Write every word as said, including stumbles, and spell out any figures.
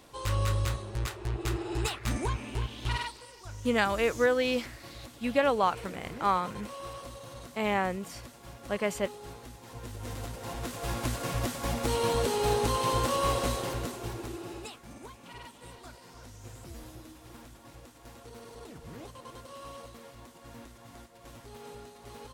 you know, it really, you get a lot from it. Um, and like I said,